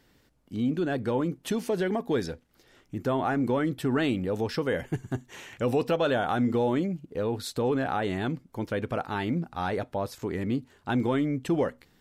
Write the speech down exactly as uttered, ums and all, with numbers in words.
indo, né? Going to fazer alguma coisa. Então, I'm going to rain, eu vou chover. Eu vou trabalhar. I'm going, eu estou, né? I am, contraído para I'm, I, apóstrofo M. I'm going to work.